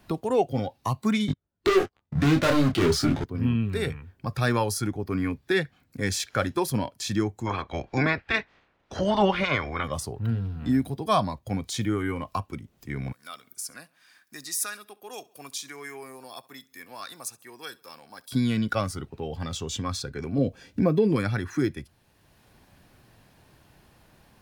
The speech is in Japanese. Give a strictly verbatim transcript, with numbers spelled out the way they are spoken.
ところ、このアプリとデータ連携をすることによって、まあ、対話をすることによって、えー、しっかりとその治療空白を埋めて、行動変容を促そうということが、まあ、この治療用のアプリっていうものになるんですよね。で、実際のところ、この治療用のアプリっていうのは、今先ほど言ったあの、まあ、禁煙に関することをお話をしましたけども、今どんどんやはり増えてきて、